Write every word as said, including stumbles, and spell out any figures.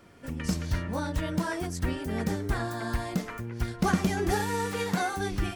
Wondering why it's greener than mine. Why you're looking over here.